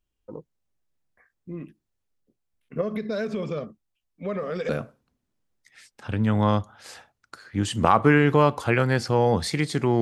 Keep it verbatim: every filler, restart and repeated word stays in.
¿no? 음. No, ¿qué tal eso? O sea, bueno, el- el- 다른 영화 그 요즘 마블과 관련해서 시리즈로